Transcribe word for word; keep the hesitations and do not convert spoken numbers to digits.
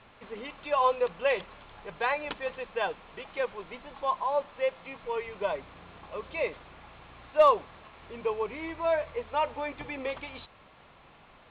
If you hit you on the blade, you bang your face itself. Be careful. This is for all safety for you guys. Okay. So, in the river, it's not going to be making